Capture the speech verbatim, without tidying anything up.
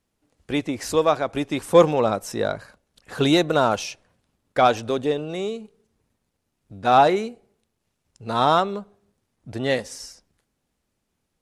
pri tých slovách a pri tých formuláciách. Chlieb náš každodenný daj nám dnes.